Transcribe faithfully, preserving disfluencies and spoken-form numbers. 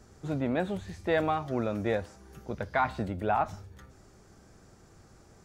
usa o mesmo sistema holandês, com a caixa de glas,